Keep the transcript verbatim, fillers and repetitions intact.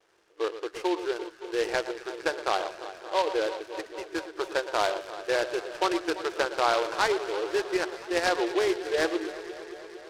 For, for children, they have this percentile. Oh, they're at the sixty-fifth percentile. They're at the twenty-fifth percentile in high school. As if they have a weight, they have a,